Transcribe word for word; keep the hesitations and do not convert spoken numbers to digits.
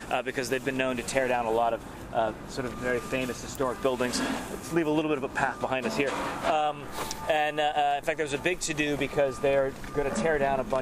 uh, because they've been known to tear down a lot of uh, sort of very famous historic buildings. Let's leave a little bit of a path behind us here. Um, and uh, in fact, there was a big to-do because they're going to tear down a bunch